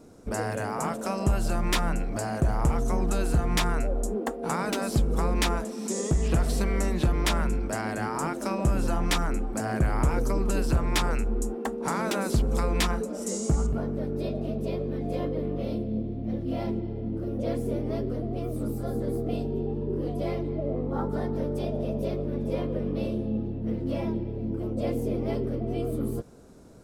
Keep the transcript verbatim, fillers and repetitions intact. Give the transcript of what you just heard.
Бәрі ақылы заман, бәрі ақылды заман. Адасып қалма, жақсы мен жаман. Бәрі ақылы заман, бәрі ақылды заман. Адасып қалма. Күндер сені күтпей, сусыз үзбей. Күндер уақыт өтет кетет мүлде білмей. Білген күндер сені күтпей, сусыз